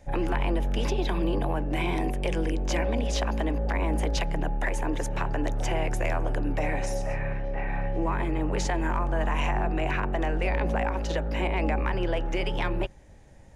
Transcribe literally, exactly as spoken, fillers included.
I'm flying to Fiji, don't need no advance. Italy, Germany, shopping in France. I checking the price, I'm just popping the tags. They all look embarrassed. Wanting and wishing on all that I have. May hop in a Lear and fly off to Japan. Got money like Diddy, I'm making